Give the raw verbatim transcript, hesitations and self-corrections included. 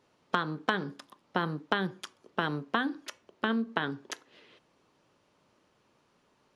pam pam, pam pam, pam pam, pam pam.